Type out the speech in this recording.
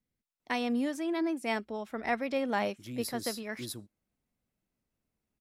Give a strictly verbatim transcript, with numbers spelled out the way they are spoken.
I am using an example from everyday life because of Jesus your is